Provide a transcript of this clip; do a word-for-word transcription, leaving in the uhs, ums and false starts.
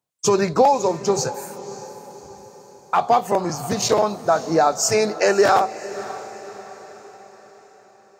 So the goals of Joseph, apart from his vision that he had seen earlier